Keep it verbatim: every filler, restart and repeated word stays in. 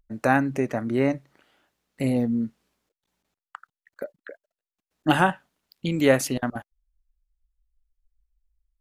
cantante también. em, Ajá, India se llama.